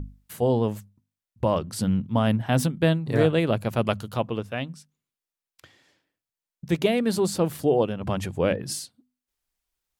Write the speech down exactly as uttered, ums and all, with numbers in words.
full of bugs, and mine hasn't been yeah. really. Like I've had like a couple of things. The game is also flawed in a bunch of ways.